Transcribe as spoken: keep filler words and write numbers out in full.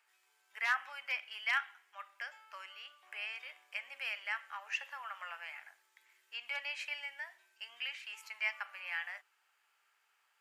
ഗ്രാമ്പൂവിൻ്റെ ഇല, മൊട്ട്, തൊലി, വേര് എന്നിവയെല്ലാം ഔഷധ ഗുണമുള്ളവയാണ്. ഇന്തോനേഷ്യയിൽ നിന്ന് ഇംഗ്ലീഷ് ഈസ്റ്റ് ഇന്ത്യ കമ്പനിയാണ്